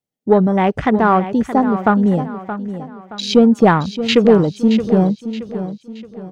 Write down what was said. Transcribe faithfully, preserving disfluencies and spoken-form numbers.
我们来看到第三个方面，宣讲是为了今天。